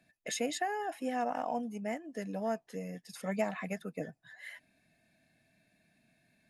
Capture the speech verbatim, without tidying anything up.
شاشة فيها بقى on demand اللي هو ت تتفرّجي على حاجات وكده.